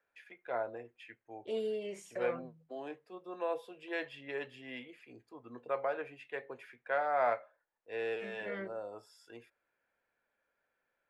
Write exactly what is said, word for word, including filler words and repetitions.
Ficar, né, tipo, que vai Isso. muito do nosso dia a dia de enfim, tudo. No trabalho a gente quer quantificar, eh, Uhum. nas enf